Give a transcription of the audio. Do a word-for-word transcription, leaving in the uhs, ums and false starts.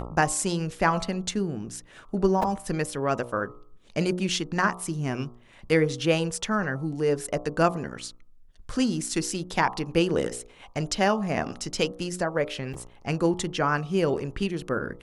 by seeing Fountain Tombs, who belongs to Mister Rutherford. And if you should not see him, there is James Turner, who lives at the Governor's. Please to see Captain Bayliss and tell him to take these directions and go to John Hill in Petersburg.